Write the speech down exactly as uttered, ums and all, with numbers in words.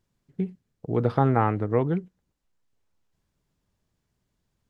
ودخلنا عند الراجل.